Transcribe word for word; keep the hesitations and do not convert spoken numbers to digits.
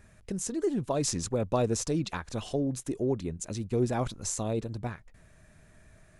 Consider the devices whereby the stage actor holds the audience as he goes out at the side and back.